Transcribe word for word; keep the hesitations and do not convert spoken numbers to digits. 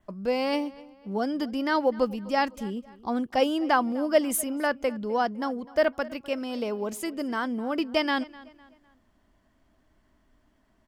ಅಬ್ಬೇ! ಒಂದ್ ದಿನ ಒಬ್ಬ ವಿದ್ಯಾರ್ಥಿ ಅವ್ನ್ ಕೈಯಿಂದ ಮೂಗಲಿ ಸಿಂಬ್ಳ ತೆಗ್ದು ಅದ್ನ ಉತ್ತರಪತ್ರಿಕೆ ಮೇಲೆ ಒರ್ಸಿದ್ದನ್ನ ನೋಡಿದ್ದೆ ನಾನು.